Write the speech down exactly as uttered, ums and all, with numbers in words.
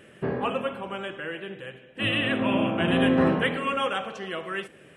All of them commonly buried and dead. Hee-haw, buried and dead. They grew an old apple tree over his...